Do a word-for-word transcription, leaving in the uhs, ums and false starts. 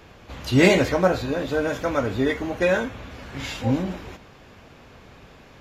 Sí, las cámaras, ¿sabes las cámaras? ¿Sí ve cómo quedan? ¿Mm?